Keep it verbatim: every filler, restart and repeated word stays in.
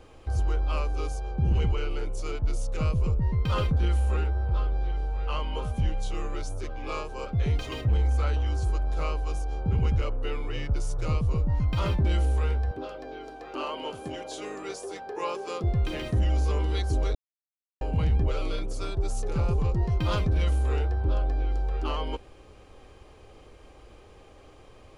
with others who ain't willing to discover. I'm different, I'm a futuristic lover. Angel wings I use for covers, then wake up and rediscover. I'm different, I'm a futuristic brother. Confuse or mix with who ain't willing to discover. I'm different, I'm a